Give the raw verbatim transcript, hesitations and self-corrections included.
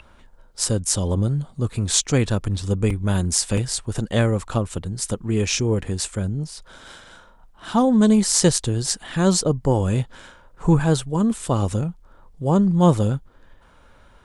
said Solomon, looking straight up into the big man's face with an air of confidence that reassured his friends. "How many sisters has a boy who has one father, one mother,